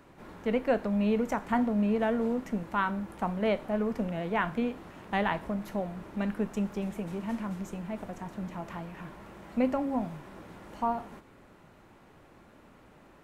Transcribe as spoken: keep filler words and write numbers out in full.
จะได้เกิดตรงนี้รู้จักท่านตรงนี้แล้วรู้ถึงความสำเร็จและรู้ถึงหลายอย่างที่หลายๆคนชมมันคือจริงๆสิ่งที่ท่านทำจริงๆให้กับประชาชนชาวไทยค่ะไม่ต้องห่วงเพราะ